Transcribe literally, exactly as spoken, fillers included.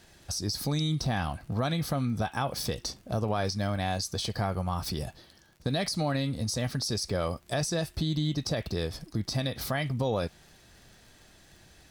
is fleeing town, running from the outfit, otherwise known as the Chicago Mafia. The next morning in San Francisco, S F P D detective Lieutenant Frank Bullitt